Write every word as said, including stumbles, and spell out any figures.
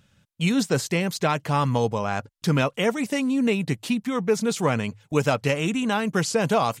Use the Stamps dot com mobile app to mail everything you need to keep your business running with up to eighty-nine percent off